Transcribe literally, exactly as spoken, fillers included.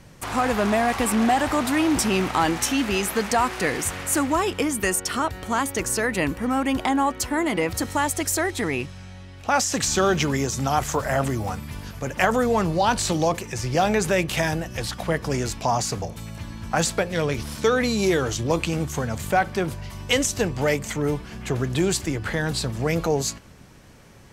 Part of America's medical dream team on T V's The Doctors. So why is this top plastic surgeon promoting an alternative to plastic surgery? Plastic surgery is not for everyone, but everyone wants to look as young as they can as quickly as possible. I've spent nearly thirty years looking for an effective, instant breakthrough to reduce the appearance of wrinkles